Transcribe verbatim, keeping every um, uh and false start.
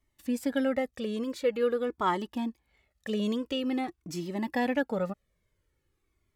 ഓഫീസുകളുടെ ക്ലീനിംഗ് ഷെഡ്യൂളുകൾ പാലിക്കാൻ ക്ലീനിംഗ് ടീമിന് ജീവനക്കാരുടെ കുറവുണ്ട്.